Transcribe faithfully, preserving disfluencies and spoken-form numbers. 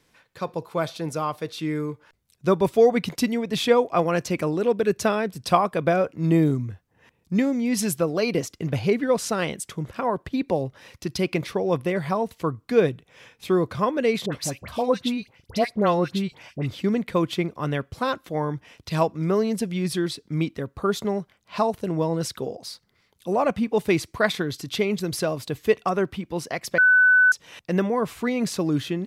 couple questions off at you. Though before we continue with the show, I want to take a little bit of time to talk about Noom. Noom uses the latest in behavioral science to empower people to take control of their health for good through a combination of psychology, technology, and human coaching on their platform to help millions of users meet their personal health and wellness goals. A lot of people face pressures to change themselves to fit other people's expectations, and the more freeing solution